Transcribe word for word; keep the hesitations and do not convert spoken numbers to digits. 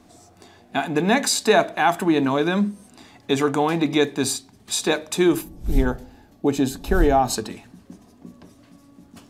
Now, the next step after we annoy them is we're going to get this step two here, which is curiosity.